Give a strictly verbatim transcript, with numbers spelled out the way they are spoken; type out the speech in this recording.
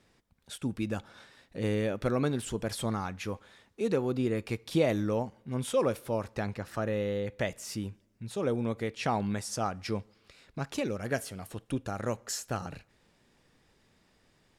stupida, eh, perlomeno il suo personaggio. Io devo dire che Chiello non solo è forte anche a fare pezzi, non solo è uno che ha un messaggio, ma Chiello, ragazzi, è una fottuta rockstar.